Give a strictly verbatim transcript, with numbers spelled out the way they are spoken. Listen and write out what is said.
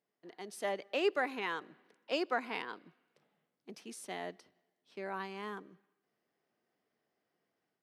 and said, Abraham, Abraham. And he said, here I am.